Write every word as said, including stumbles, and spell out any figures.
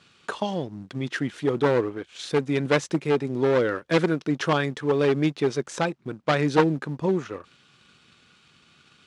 "Calm, Dmitri Fyodorovitch," said the investigating lawyer, evidently trying to allay Mitya's excitement by his own composure.